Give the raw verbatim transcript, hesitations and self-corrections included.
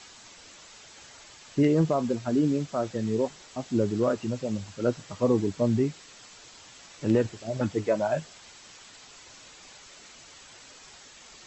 في ينفع عبد الحليم ينفع كان يروح حفلة دلوقتي مثلا من حفلات التخرج والفان دي اللي هي بتتعمل في الجامعات؟